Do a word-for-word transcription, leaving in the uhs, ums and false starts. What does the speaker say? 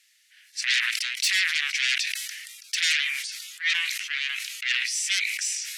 So after two hundred times one point zero six,